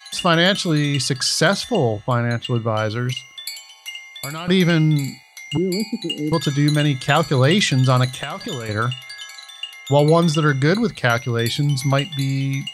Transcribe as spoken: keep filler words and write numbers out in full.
financially successful financial advisors are not even realistically able to do many calculations on a calculator, while ones that are good with calculations might be